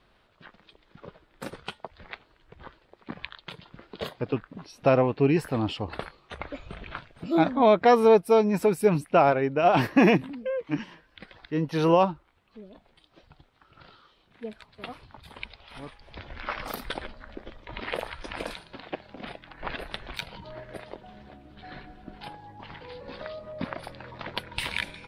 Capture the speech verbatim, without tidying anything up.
Я тут старого туриста нашел. О, оказывается, он не совсем старый, да? Тебе не тяжело? Нет. Легко. Вот.